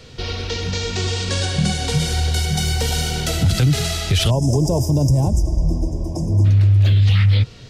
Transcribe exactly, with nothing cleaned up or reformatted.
Stimmt. Wir schrauben runter auf hundert Hertz.